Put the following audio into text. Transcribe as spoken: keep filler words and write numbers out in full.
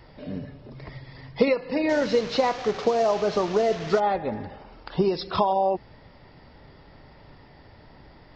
He appears in chapter twelve as a red dragon. He is called